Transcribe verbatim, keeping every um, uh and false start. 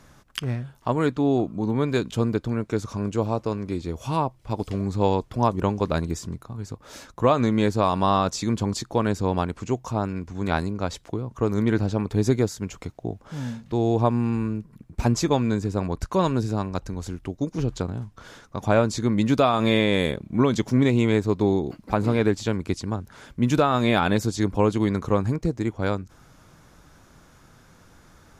예. 아무래도 뭐 노무현 전 대통령께서 강조하던 게 이제 화합하고 동서 통합 이런 것 아니겠습니까? 그래서 그러한 의미에서 아마 지금 정치권에서 많이 부족한 부분이 아닌가 싶고요. 그런 의미를 다시 한번 되새겼으면 좋겠고 음. 또 한 반칙 없는 세상, 뭐 특권 없는 세상 같은 것을 또 꿈꾸셨잖아요. 그러니까 과연 지금 민주당의 물론 이제 국민의힘에서도 반성해야 될 지점이 있겠지만 민주당의 안에서 지금 벌어지고 있는 그런 행태들이 과연